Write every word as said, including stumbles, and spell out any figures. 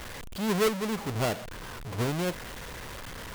কি হ'ল বুলি সোধাত ঘৈণীয়েক